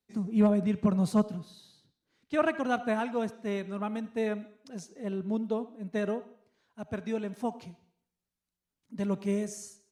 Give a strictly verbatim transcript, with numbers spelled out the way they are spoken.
iba a venir por nosotros. Quiero recordarte algo, este, normalmente es el mundo entero ha perdido el enfoque de lo que es